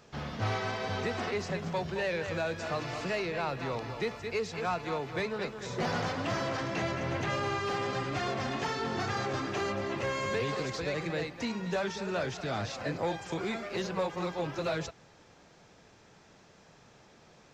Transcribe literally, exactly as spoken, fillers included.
Dit is het populaire geluid van Vrije Radio. Dit is Radio Benelux. Wekelijks spreken wij tienduizenden luisteraars. En ook voor u is het mogelijk om te luisteren.